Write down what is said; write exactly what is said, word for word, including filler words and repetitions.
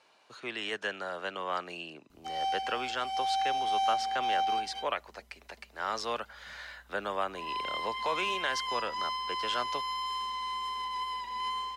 V chvíli jeden venovaný Petrovi Žantovskému s otázkami a druhý skôr ako taký, taký názor venovaný Vlkovi. Najskôr na Peťa Žantov.